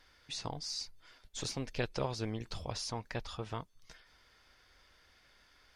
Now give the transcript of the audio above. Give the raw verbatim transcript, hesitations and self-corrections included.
Sens soixante-quatorze mille trois cent quatre-vingts.